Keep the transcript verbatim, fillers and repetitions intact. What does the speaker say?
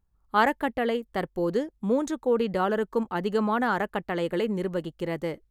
அறக்கட்டளை தற்போது மூன்று கோடி டாலருக்கும் அதிகமான அறக்கட்டளைகளை நிர்வகிக்கிறது.